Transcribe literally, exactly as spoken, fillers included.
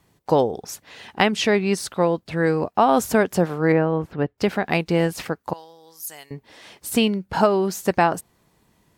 goals. I'm sure you scrolled through all sorts of reels with different ideas for goals and seen posts about